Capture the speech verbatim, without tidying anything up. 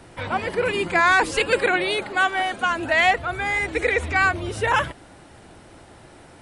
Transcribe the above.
Mamy królika, wściekły królik, mamy pandę, mamy tygryska, misia.